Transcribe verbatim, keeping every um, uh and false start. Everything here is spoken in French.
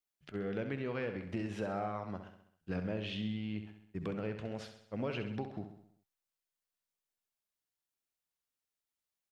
Tu peux l'améliorer avec des armes, de la magie, des bonnes réponses. Enfin, moi, j'aime beaucoup.